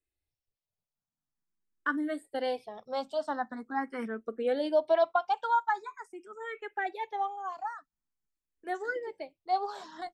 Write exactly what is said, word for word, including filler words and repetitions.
A mí me estresa, me estresa la película de terror, porque yo le digo, pero ¿para qué tú vas para allá? Si tú sabes que para allá te van a agarrar. Devuélvete, devuélvete.